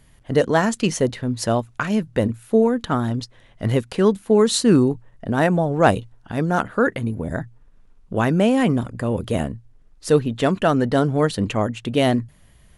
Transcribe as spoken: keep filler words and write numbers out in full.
and at last he said to himself, "I have been four times and have killed four Sioux, and I am all right. I am not hurt anywhere. Why may I not go again?" So he jumped on the dun horse and charged again.